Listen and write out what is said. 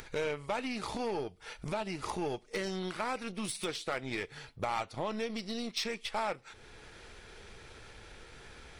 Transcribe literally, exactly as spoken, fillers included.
ولی خوب ولی خوب انقدر دوست داشتنیه، بعدها نمیدونین چه کرد.